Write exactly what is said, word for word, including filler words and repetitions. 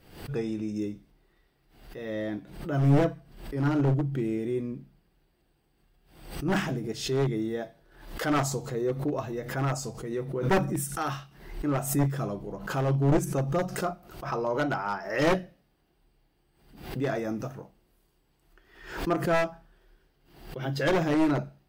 qayliyey dhalinyar inaan lagu beerin naxliga sheegaya kana sokeeya ku ah ya kana sokeeya ku dad is ah in la sii kala guro kala gurista dadka waxa looga dhacaa ceeb bi ayaan daro marka waxaan jecelahay inaad